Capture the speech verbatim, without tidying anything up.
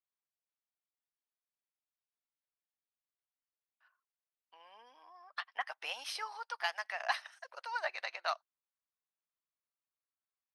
うーん、あ、なんか弁証法とか、なんか言葉だけだけど。